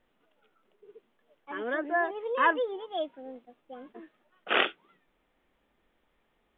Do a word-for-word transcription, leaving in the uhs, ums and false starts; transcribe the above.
আমরা তো